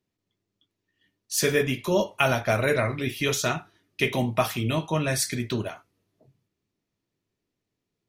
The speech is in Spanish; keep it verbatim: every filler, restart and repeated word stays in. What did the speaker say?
Se dedicó a la carrera religiosa que compaginó con la escritura.